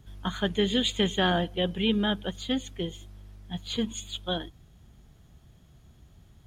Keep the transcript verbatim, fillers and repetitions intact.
Аха дазусҭазаалак абри мап ацәызкыз, ацәыӡҵәҟьа